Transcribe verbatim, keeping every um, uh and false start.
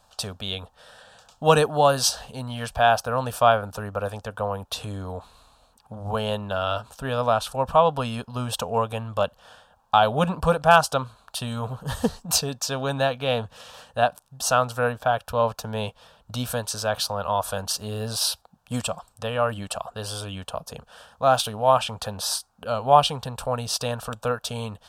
to being what it was in years past. They're only five and three, but I think they're going to win uh, three of the last four. Probably lose to Oregon, but I wouldn't put it past them to to to win that game. That sounds very Pac twelve to me. Defense is excellent. Offense is Utah. They are Utah. This is a Utah team. Lastly, Washington, uh, Washington twenty, Stanford thirteen.